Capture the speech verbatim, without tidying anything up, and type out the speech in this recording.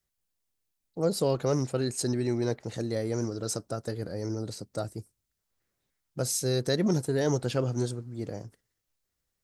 بس هو كمان فرق السن بيني وبينك مخلي ايام المدرسه بتاعتي غير ايام المدرسه بتاعتي. بس تقريبا هتلاقيها متشابهه بنسبه كبيره يعني.